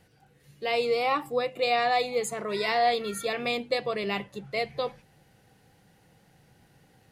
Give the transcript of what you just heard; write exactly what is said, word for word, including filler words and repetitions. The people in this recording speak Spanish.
La idea fue creada y desarrollada inicialmente por el arquitecto